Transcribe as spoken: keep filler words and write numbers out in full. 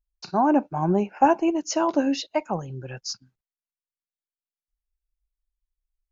Snein op moandei waard yn itselde hús ek al ynbrutsen.